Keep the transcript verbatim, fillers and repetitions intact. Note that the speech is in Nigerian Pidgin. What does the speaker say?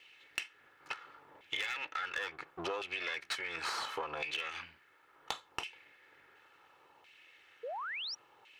Yam and egg just be like twins for Naija.